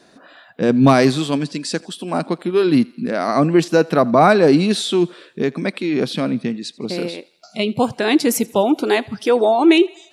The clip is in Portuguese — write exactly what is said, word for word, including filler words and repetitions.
É, mas os homens têm que se acostumar com aquilo ali. A universidade trabalha isso? É, como é que a senhora entende esse processo? É, é importante esse ponto, né? Porque o homem